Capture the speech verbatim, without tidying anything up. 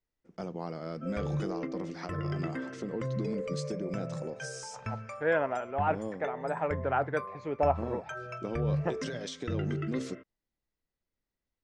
قلبوا على دماغه كده على طرف الحلبة، انا حرفيا قلت دومينيك ميستيريو مات خلاص. حرفيا انا لو عارف اه كان عمال يحرك دراعاته كده تحسه بيطلع في اه الروح. ده هو اترعش كده وبيتنفض.